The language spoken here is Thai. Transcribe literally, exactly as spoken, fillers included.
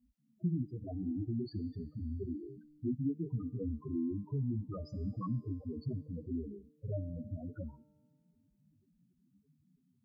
ที่สถานีวิทยุเสียงจากกรุงเทพวิทยุเพื่อความเป็นกลุ่มข้อมูลข่าวสารความเป็นเกี่ยวกับชาติไทยรายงานข่าว